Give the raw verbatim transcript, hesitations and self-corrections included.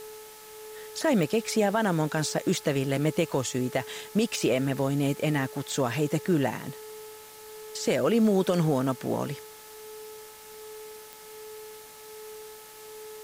Saimme keksiä Vanamon kanssa ystävillemme tekosyitä, miksi emme voineet enää kutsua heitä kylään. Se oli muuton huono puoli.